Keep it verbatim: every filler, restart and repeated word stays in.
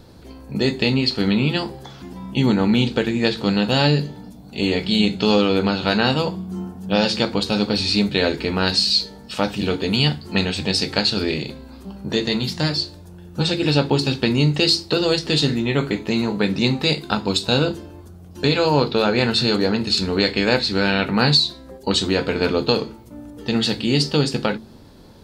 de tenis femenino. Y bueno, mil perdidas con Nadal. Eh, aquí todo lo demás ganado. La verdad es que he apostado casi siempre al que más fácil lo tenía, menos en ese caso de, de tenistas. Pues aquí las apuestas pendientes. Todo esto es el dinero que tengo pendiente apostado, pero todavía no sé obviamente si me voy a quedar, si voy a ganar más o si voy a perderlo todo. Tenemos aquí esto, este partido.